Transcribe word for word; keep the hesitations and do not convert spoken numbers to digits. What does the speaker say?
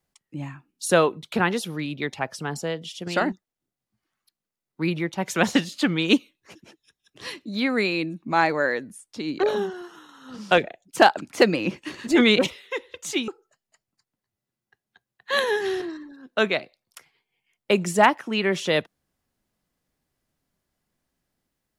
Yeah. So can I just read your text message to me? Sure. Read your text message to me. You read my words to you. Okay. To, to me. To me. To you. Okay. Exec leadership